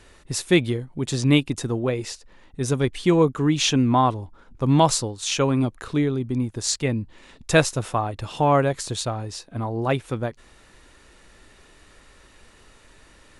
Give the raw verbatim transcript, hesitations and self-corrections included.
His figure, which is naked to the waist, is of a pure Grecian model. The muscles, showing up clearly beneath the skin, testify to hard exercise and a life of exercise.